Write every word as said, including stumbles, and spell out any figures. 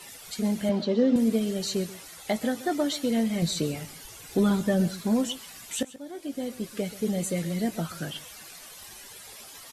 Çinin pencere önünde iyileşip, etrafta baş verən hər şeyə, qulaqdan tutmuş, uşaqlara qədər diqqətli nəzərlərə baxır.